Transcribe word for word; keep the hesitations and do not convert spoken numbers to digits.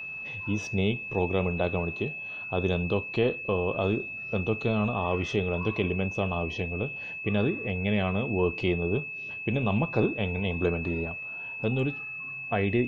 ഈ snake programme ഉണ്ടാക്കാൻ വേണ്ടിയിട്ട് അതിലെന്തൊക്കെ അത് എന്തൊക്കെയാണ് ആവശ്യങ്ങൾ, എന്തൊക്കെ എലിമെൻറ്റ്സാണ് ആവശ്യങ്ങൾ, പിന്നെ അത് എങ്ങനെയാണ് വർക്ക് ചെയ്യുന്നത്, പിന്നെ നമുക്കത് എങ്ങനെ ഇംപ്ലിമെൻറ്റ് ചെയ്യാം എന്നൊരു ഐഡിയ